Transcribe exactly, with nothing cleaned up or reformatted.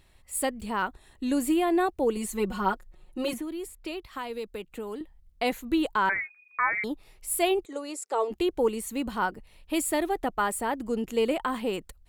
सध्या Louisiana police विभाग, Missouri state highway petrol, FBI आणि सेंट लुईस काउंटी पोलीस विभाग हे सर्व तपासात गुंतलेले आहेत.